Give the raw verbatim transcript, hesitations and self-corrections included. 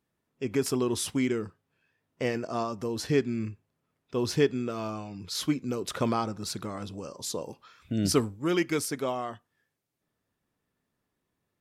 it gets a little sweeter, and uh, those hidden those hidden um, sweet notes come out of the cigar as well. So mm. it's a really good cigar.